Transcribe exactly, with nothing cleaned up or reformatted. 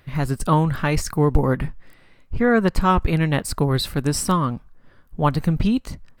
has its own high scoreboard. Here are the top internet scores for this song. Want to compete?